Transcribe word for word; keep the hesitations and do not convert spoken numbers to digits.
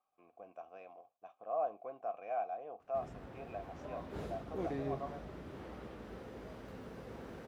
cuentas demo. Las probaba en cuenta real. A mí me gustaba sentir la emoción. Las cuentas demo no me...